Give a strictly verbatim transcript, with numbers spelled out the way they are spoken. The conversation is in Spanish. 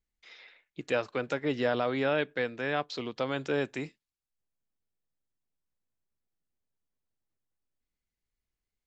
y te das cuenta que ya la vida depende absolutamente de ti.